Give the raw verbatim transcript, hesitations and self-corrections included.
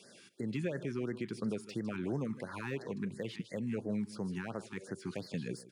In dieser Episode geht es um das Thema Lohn und Gehalt und mit welchen Änderungen zum Jahreswechsel zu rechnen ist.